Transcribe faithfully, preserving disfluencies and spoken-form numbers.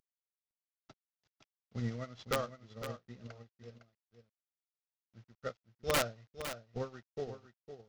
When you want to start, you know, beating like this. If you press play, play, or record, record.